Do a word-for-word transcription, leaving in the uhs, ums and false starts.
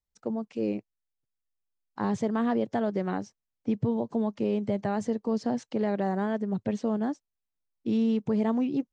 como que a ser más abierta a los demás. Tipo, como que intentaba hacer cosas que le agradaran a las demás personas y pues era muy,